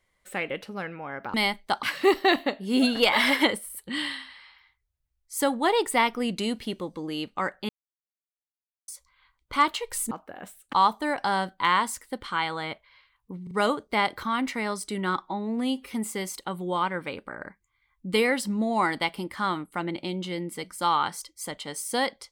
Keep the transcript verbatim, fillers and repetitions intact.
Excited to learn more about myth. Yes. So what exactly do people believe are in Patrick Smith, author of Ask the Pilot, wrote that contrails do not only consist of water vapor. There's more that can come from an engine's exhaust, such as soot,